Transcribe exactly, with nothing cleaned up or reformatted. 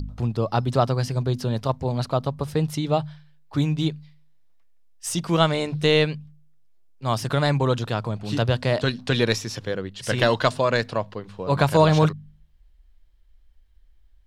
appunto abituato a queste competizioni, è troppo una squadra troppo offensiva, quindi sicuramente no, secondo me Embolo giocherà come punta. Chi, perché togli, toglieresti Seferovic, sì, perché Okafor è troppo in fuori. Okafor è molto